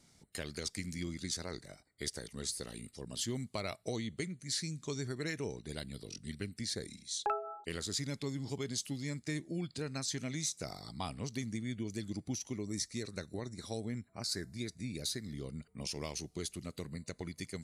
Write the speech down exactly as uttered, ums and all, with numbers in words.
Caldas, Quindío y Risaralda. Esta es nuestra información para hoy veinticinco de febrero del año dos mil veintiséis. El asesinato de un joven estudiante ultranacionalista a manos de individuos del grupúsculo de izquierda Guardia Joven hace diez días en León no solo ha supuesto una tormenta política en